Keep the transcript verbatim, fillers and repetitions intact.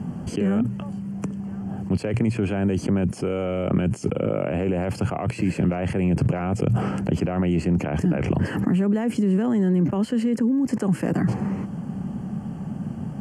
Je, het moet zeker niet zo zijn dat je met, uh, met uh, hele heftige acties en weigeringen te praten, dat je daarmee je zin krijgt in ja. Nederland. Maar zo blijf je dus wel in een impasse zitten. Hoe moet het dan verder?